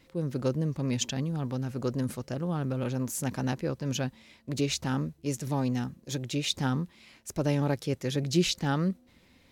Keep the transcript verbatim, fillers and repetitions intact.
Byłem w wygodnym pomieszczeniu albo na wygodnym fotelu, albo leżąc na kanapie o tym, że gdzieś tam jest wojna, że gdzieś tam spadają rakiety, że gdzieś tam